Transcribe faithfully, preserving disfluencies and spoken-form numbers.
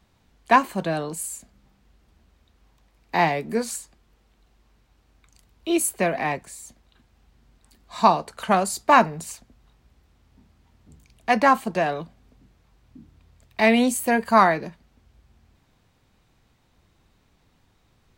daffodils, eggs, Easter eggs, hot cross buns, a daffodil, an Easter card.